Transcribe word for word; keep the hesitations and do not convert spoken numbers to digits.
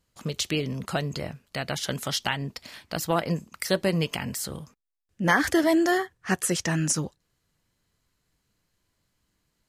mitspielen konnte, der das schon verstand. Das war in Krippe nicht ganz so. Nach der Wende hat sich dann so